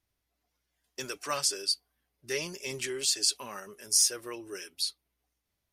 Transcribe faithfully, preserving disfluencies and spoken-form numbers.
In the process, Dane injures his arm and several ribs.